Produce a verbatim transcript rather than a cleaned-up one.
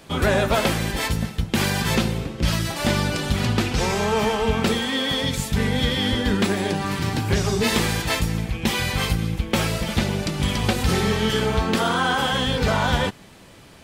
Forever. Holy Spirit, fill me. Fill my